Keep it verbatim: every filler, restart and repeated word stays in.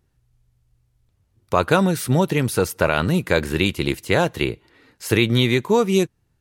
Пока мы смотрим со стороны, как зрители в театре, Средневековье